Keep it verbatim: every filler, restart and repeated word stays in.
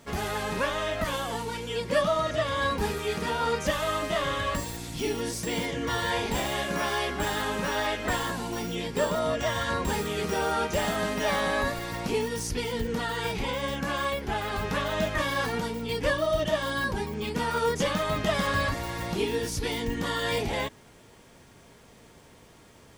Right round when you go down, when you go down, down. You spin my head right round, right round when you go down, when you go down, down. You spin my head right round, right round when you go down, when you go down, down. You spin my head.